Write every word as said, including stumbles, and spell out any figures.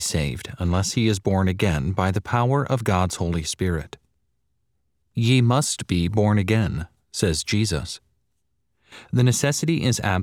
saved unless he is born again by the power of God's Holy Spirit. "Ye must be born again," says Jesus. The necessity is absolute.